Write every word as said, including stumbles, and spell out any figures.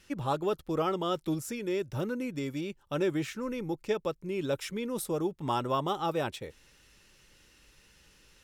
ભાગવત પુરાણમાં તુલસીને ધનની દેવી અને વિષ્ણુની મુખ્ય પત્ની લક્ષ્મીનું સ્વરૂપ માનવામાં આવ્યાં છે.